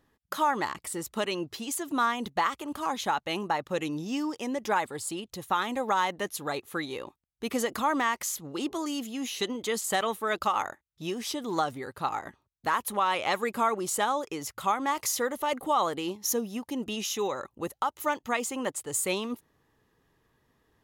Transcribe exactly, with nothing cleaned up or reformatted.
CarMax is putting peace of mind back in car shopping by putting you in the driver's seat to find a ride that's right for you. Because at CarMax, we believe you shouldn't just settle for a car. You should love your car. That's why every car we sell is CarMax certified quality, so you can be sure with upfront pricing that's the same.